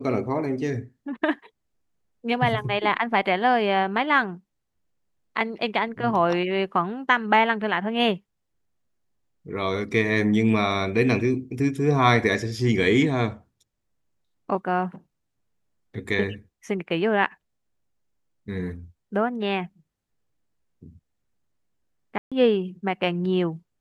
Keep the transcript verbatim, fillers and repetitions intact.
Câu là khó lên chứ. Nhưng mà lần này là anh phải trả lời ờ, mấy lần. Anh em cho anh cơ hội khoảng tầm ba lần trở lại thôi nghe. Rồi ok em, nhưng mà đến lần thứ thứ thứ hai thì anh sẽ suy nghĩ ha. Ok. Suy, Ok. suy nghĩ kỹ vô ạ. Ừ. Đố anh nha. Cái gì mà càng nhiều